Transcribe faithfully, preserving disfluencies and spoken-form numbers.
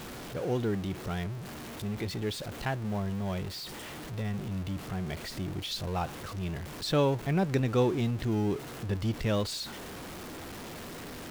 the older D prime, and you can see there's a tad more noise than in D prime X T, which is a lot cleaner. So I'm not gonna go into the details